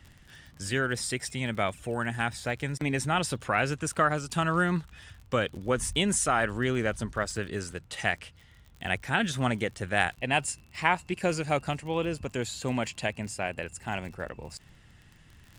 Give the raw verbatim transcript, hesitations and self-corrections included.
zero to sixty in about four and a half seconds. I mean, it's not a surprise that this car has a ton of room, but what's inside really that's impressive is the tech. And I kind of just want to get to that. And that's half because of how comfortable it is, but there's so much tech inside that it's kind of incredible.